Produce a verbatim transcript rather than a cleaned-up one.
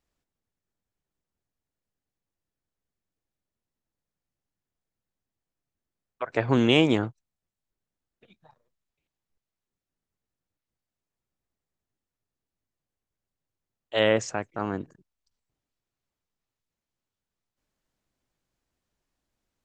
Porque es un niño. Exactamente.